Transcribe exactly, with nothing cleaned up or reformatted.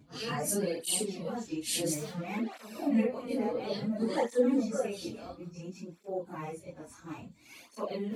孩子去实践。You know, and let them say, you know, we need to focus at the time. So